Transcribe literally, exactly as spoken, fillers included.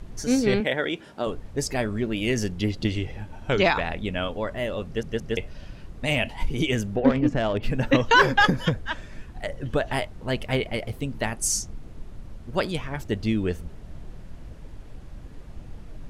necessary. Mm-hmm. Oh, this guy really is a digi yeah. bag, you know, or hey, oh, this, this, this, man, he is boring as hell, you know. But I like I, I think that's what you have to do with